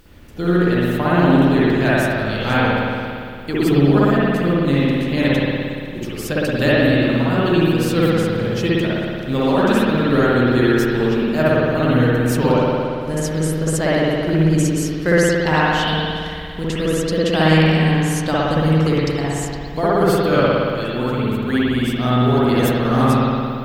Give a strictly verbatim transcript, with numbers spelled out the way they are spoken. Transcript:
Third and final nuclear test on the island. It was a warhead codenamed Canton, which was set to detonate a mile beneath the surface of Conchita in the largest underground nuclear explosion ever on American soil. This was the site of Greenpeace's first action, which was to try and stop a nuclear test. Barbara Stowe is working with Greenpeace on board the Esperanza.